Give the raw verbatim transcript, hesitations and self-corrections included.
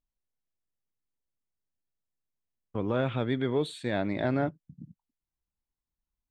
والله يا حبيبي، بص يعني انا